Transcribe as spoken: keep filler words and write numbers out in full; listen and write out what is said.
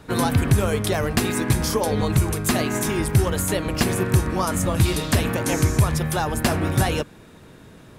Life with no guarantees of control on who it takes. Tears, water, cemeteries of the ones not here today. For every bunch of flowers that we lay up